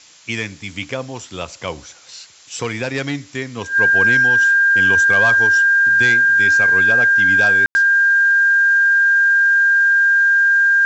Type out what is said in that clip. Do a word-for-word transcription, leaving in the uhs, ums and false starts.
Identificamos las causas. Solidariamente nos proponemos en los trabajos de desarrollar actividades